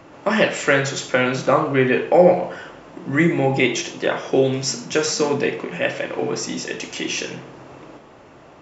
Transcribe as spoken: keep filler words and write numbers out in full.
I had friends whose parents downgraded or remortgaged their homes just so they could have an overseas education.